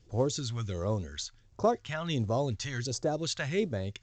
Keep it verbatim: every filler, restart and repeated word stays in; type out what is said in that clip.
horses with their owners, Clark County and volunteers established a hay bank